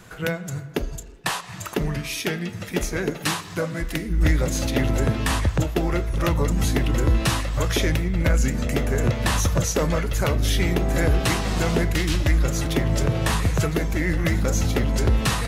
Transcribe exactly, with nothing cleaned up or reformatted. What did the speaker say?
გული შენი ფიცები და მეტი ვიღაც ჭირდება უყურებ როგორ მცირდება აქ შენი ნაზიკითები სხვა სამართალში ინთები და მეტი ვიღაც ჭირდება და მეტი ვიღაც ჭირდება